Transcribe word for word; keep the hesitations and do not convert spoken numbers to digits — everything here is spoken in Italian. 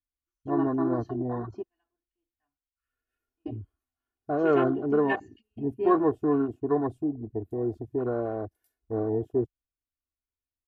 Siamo Mamma mia, come... affamati per la porchetta. Eh, Ci allora sa tutti i andremo, mi informo ingredienti. su, su Roma Sud perché voglio sapere eh, le sue